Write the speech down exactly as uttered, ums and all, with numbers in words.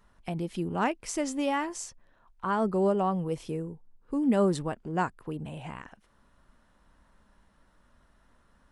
"And if you like," says the ass, "I'll go along with you. Who knows what luck we may have?"